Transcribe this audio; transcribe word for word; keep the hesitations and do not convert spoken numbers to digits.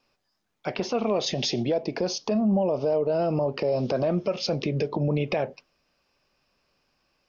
Aquestes relacions simbiòtiques tenen molt a veure amb el que entenem per sentit de comunitat.